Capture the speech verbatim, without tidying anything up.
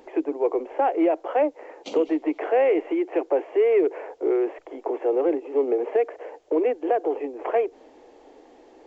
de loi comme ça, et après, dans des décrets, essayer de faire passer euh, ce qui concernerait les unions de même sexe. On est là dans une vraie